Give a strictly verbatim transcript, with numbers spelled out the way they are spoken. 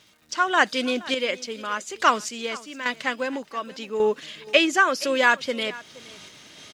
၆လတင်းတင်းပြည့်တဲ့အချိန်မှာစစ်ကောင်စီရဲ့စီမံခန့်ခွဲမှုကော်မတီကိုအိမ်ဆောင်အစိုးရဖြစ်နေ